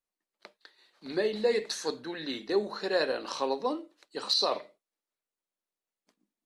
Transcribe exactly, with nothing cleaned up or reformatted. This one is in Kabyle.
Ma yella yeṭṭef-d ulli d awkraren xelḍen, yexser.